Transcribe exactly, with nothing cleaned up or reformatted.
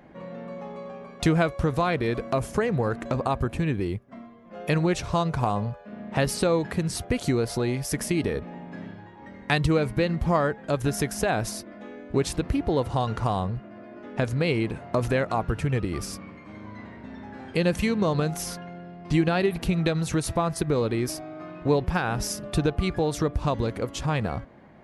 to have provided a framework of opportunity in which Hong Kong has so conspicuously succeeded, and to have been part of the success which the people of Hong Kong have made of their opportunities. In a few moments, the United Kingdom's responsibilities will pass to the People's Republic of China,